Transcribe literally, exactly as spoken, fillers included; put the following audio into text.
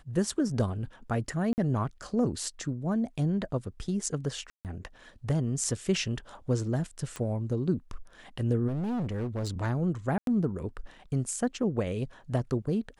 This was done by tying a knot close to one end of a piece of the strand. Then sufficient was left to form the loop, and the remainder was wound round the rope in such a way that the weight